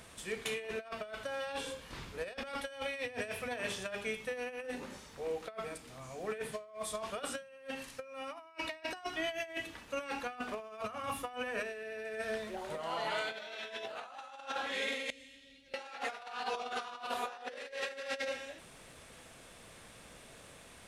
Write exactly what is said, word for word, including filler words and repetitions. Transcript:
Ce qui est la partage, les batteries et les flèches acquittées, au cas instant où les forces sont pesées, l'enquête en but, la campagne en fallait. L'enquête en but, la campagne en fallait.